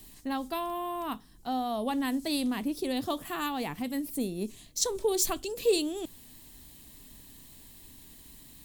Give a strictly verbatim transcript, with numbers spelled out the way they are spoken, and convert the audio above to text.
แล้วก็เอ่อวันนั้นธีมอ่ะที่คิดไว้คร่าวๆอยากให้เป็นสีชมพูช็อกกิ้งพิงค์